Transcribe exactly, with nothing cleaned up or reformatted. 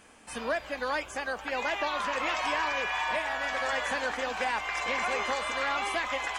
Ripped into right center field. That ball's going to be up the alley and into the right center field gap. Inslee Tolson around second.